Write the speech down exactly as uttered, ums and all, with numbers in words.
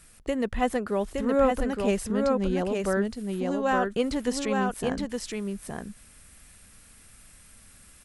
Then the peasant girl threw the peasant open the casement, and the yellow bird and the yellow bird into the streaming sun. Into the streaming sun.